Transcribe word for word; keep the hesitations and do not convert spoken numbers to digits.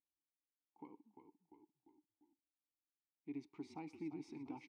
Quote, quote, quote, quote, quote. It is precisely this industrial